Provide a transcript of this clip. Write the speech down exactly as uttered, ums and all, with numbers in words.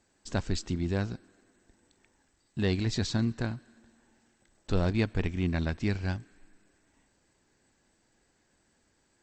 esta festividad, la Iglesia Santa todavía peregrina en la tierra